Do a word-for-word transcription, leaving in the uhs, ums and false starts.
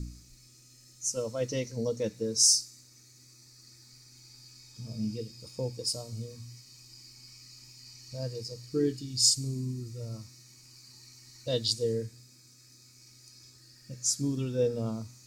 So if I take a look at this, let me get it to focus on here. That is a pretty smooth uh, edge there. It's smoother than uh,